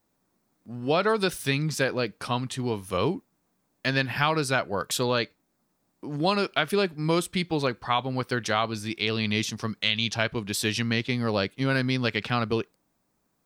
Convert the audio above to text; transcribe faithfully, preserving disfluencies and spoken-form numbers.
what are the things that like come to a vote, and then how does that work? So like one of, I feel like most people's like problem with their job is the alienation from any type of decision making, or like, you know what I mean? Like accountability.